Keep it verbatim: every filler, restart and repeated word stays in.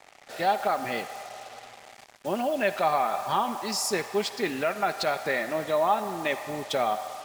क्या काम है? उन्होंने कहा, हम इससे कुश्ती लड़ना चाहते हैं। नौजवान ने पूछा,